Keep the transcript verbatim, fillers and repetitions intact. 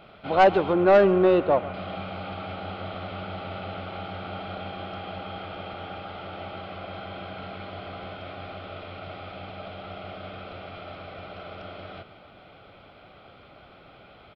Breite von neun Meter.